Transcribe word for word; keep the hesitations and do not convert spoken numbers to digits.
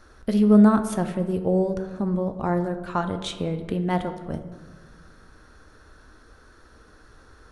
But he will not suffer the old, humble Arler cottage here to be meddled with.